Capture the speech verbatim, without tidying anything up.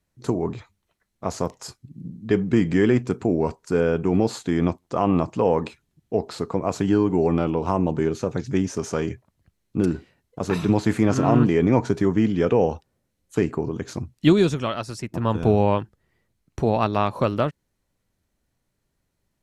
tåg. Alltså att det bygger ju lite på att eh, då måste ju något annat lag också, kom, alltså Djurgården eller Hammarby eller så här, faktiskt visa sig nu. Alltså det måste ju finnas en mm. anledning också till att vilja dra frikortet liksom. Jo, jo såklart. Alltså sitter man att, på, på alla sköldar